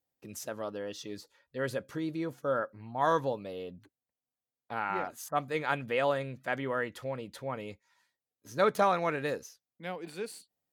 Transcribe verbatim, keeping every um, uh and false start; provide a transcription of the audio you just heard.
and several other issues. There was a preview for Marvel Made, uh, yeah. something unveiling February twenty twenty. There's no telling what it is. Now, is this